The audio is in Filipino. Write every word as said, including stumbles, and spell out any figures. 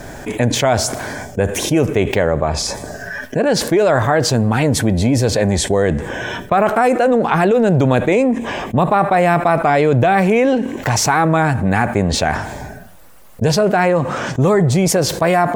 and trust that He'll take care of us. Let us fill our hearts and minds with Jesus and His Word para kahit anong alon ang dumating, mapapayapa tayo dahil kasama natin siya. Dasal tayo, Lord Jesus, payapa